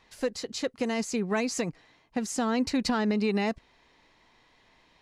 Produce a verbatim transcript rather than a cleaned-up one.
for Chip Ganassi Racing have signed two-time Indian Air